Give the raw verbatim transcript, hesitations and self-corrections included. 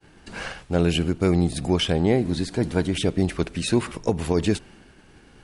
Należy wypełnić zgłoszenie i uzyskać dwadzieścia pięć podpisów w obwodzie.